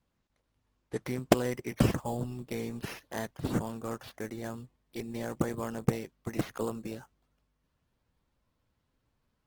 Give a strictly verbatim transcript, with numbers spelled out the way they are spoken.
The team played its home games at Swangard Stadium in nearby Burnaby, British Columbia.